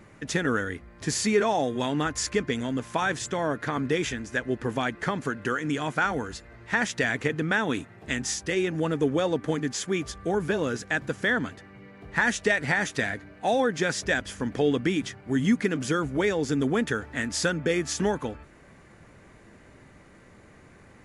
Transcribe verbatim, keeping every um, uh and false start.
itinerary to see it all while not skimping on the five-star accommodations that will provide comfort during the off hours. Hashtag head to Maui and stay in one of the well-appointed suites or villas at the Fairmont. Hashtag hashtag all are just steps from Pola Beach, where you can observe whales in the winter and sunbathe snorkel